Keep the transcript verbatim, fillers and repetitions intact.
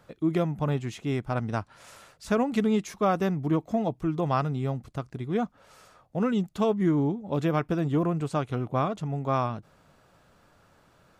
의견 보내주시기 바랍니다. 새로운 기능이 추가된 무료 콩 어플도 많은 이용 부탁드리고요. 오늘 인터뷰 어제 발표된 여론조사 결과 전문가